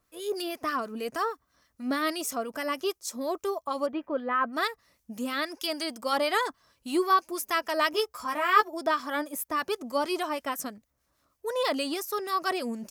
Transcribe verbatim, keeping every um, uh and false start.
यी नेताहरूले त मानिसहरूका लागि छोटो अवधिको लाभमा ध्यान केन्द्रित गरेर युवा पुस्ताका लागि खराब उदाहरण स्थापित गरिरहेका छन्। उनीहरूले यसो नगरे हुन्थ्यो।